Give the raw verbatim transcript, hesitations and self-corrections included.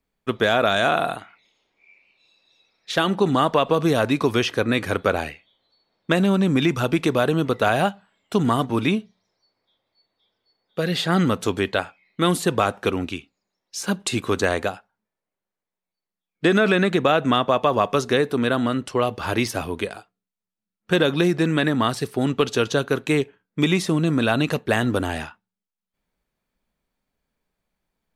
तो प्यार आया। शाम को माँ पापा भी आदि को विश करने घर पर आए। मैंने उन्हें मिली भाभी के बारे में बताया तो माँ बोली, परेशान मत हो बेटा, मैं उससे बात करूंगी, सब ठीक हो जाएगा। डिनर लेने के बाद माँ पापा वापस गए तो मेरा मन थोड़ा भारी सा हो गया। फिर अगले ही दिन मैंने माँ से फोन पर चर्चा करके मिली से उन्हें मिलाने का प्लान बनाया।